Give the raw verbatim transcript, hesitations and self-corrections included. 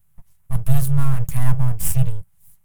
abysmal and terrible and shitty.